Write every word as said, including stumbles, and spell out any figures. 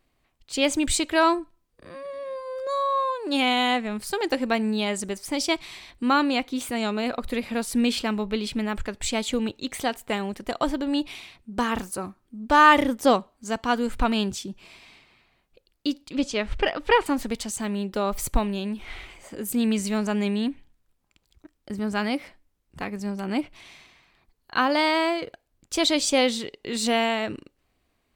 Czy jest mi przykro? No, nie wiem. W sumie to chyba niezbyt. W sensie mam jakichś znajomych, o których rozmyślam, bo byliśmy na przykład przyjaciółmi x lat temu. To te osoby mi bardzo, bardzo zapadły w pamięci. I wiecie, wpr- wracam sobie czasami do wspomnień z nimi związanymi. Związanych? Tak, związanych. Ale cieszę się, że, że